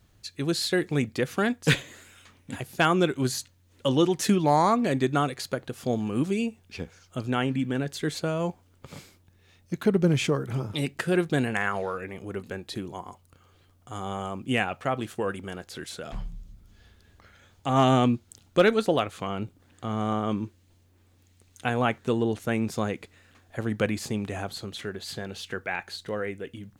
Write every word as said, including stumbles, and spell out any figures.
It was certainly different. I found that it was a little too long. I did not expect a full movie yes. of ninety minutes or so. It could have been a short, huh? It could have been an hour, and it would have been too long. Um, yeah, probably forty minutes or so. Um, but it was a lot of fun. Um, I liked the little things like everybody seemed to have some sort of sinister backstory that you